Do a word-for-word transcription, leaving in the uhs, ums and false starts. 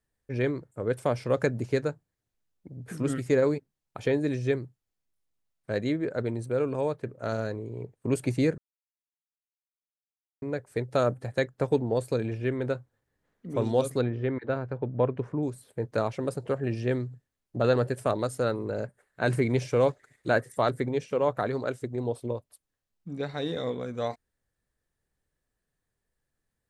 جيم، فبيدفع اشتراك قد كده بفلوس مم. كتير قوي عشان ينزل الجيم. فدي بيبقى بالنسبه له اللي هو تبقى يعني فلوس كتير انك، فانت بتحتاج تاخد مواصله للجيم ده. بالظبط. فالمواصله للجيم ده هتاخد برضه فلوس، فانت عشان مثلا تروح للجيم بدل ما تدفع مثلا ألف جنيه اشتراك، لا تدفع ألف جنيه اشتراك عليهم ألف جنيه مواصلات. دي حقيقة والله، ده